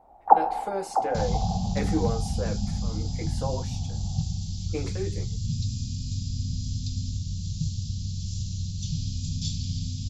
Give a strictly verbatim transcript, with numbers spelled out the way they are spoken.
That first day, everyone slept from exhaustion, including